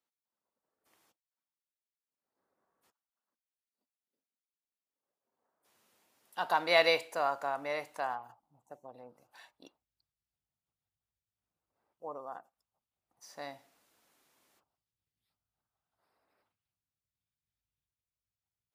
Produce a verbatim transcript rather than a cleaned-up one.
A cambiar esto, a cambiar esta, esta política. Y, urbano, sí.